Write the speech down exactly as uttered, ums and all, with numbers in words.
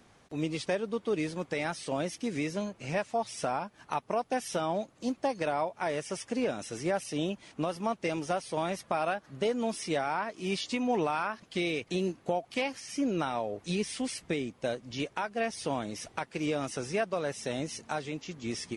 O Ministério do Turismo tem ações que visam reforçar a proteção integral a essas crianças. E assim, nós mantemos ações para denunciar e estimular que em qualquer sinal e suspeita de agressões a crianças e adolescentes, a gente diz que